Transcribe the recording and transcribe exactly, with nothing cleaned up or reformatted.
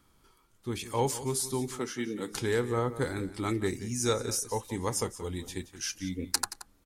Durch Aufrüstung verschiedener Klärwerke entlang der Isar ist auch die Wasserqualität gestiegen.